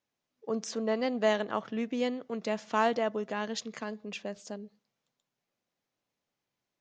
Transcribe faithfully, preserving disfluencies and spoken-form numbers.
Und zu nennen wären auch Libyen und der Fall der bulgarischen Krankenschwestern.